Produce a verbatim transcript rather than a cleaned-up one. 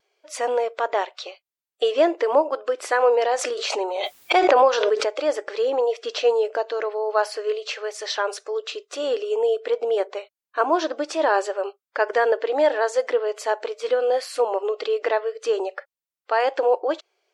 ценные подарки. Ивенты могут быть самыми различными. Это может быть отрезок времени, в течение которого у вас увеличивается шанс получить те или иные предметы. А может быть и разовым, когда, например, разыгрывается определенная сумма внутриигровых денег. Поэтому очень